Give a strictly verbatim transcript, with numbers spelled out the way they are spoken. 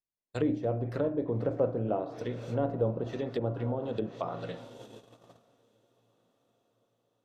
Richard crebbe con tre fratellastri, nati da un precedente matrimonio del padre.